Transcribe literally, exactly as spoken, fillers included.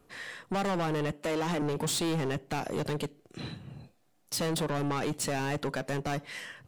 varovainen, ettei lähde niin kuin siihen, että jotenkin sensuroimaan itseään etukäteen tai,